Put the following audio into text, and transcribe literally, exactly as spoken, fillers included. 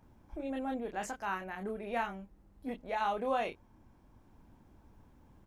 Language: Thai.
พรุ่งนี้มันวันหยุดราชการนะดูหรือยังหยุดยาวด้วย